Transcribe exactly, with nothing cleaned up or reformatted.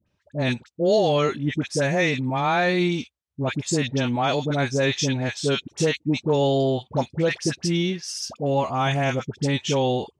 And or you could say, hey, my, like you said, Jim, my organization has certain technical complexities, or I have a potential